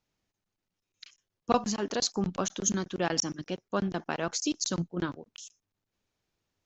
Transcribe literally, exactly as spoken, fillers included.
Pocs altres compostos naturals amb aquest pont de peròxid són coneguts.